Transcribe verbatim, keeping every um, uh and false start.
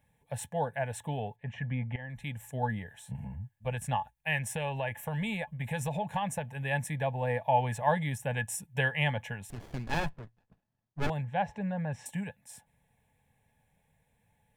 a sport at a school, it should be a guaranteed four years, mm-hmm. but it's not. And so like for me, because the whole concept in the N C double A always argues that it's they're amateurs. Well, invest in them as students.